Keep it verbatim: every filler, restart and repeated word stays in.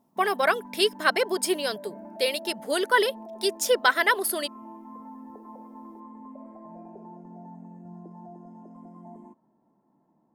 ଆପଣ ବରଂ ଠିକ୍ ଭାବେ ବୁଝି ନିଅନ୍ତୁ, ତେଣିକି ଭୁଲ୍ କଲେ କିଛି ବାହାନା ମୁଁ ଶୁଣି